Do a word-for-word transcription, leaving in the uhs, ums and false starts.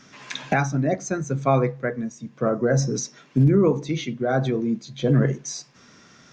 As an exencephalic pregnancy progresses, the neural tissue gradually degenerates.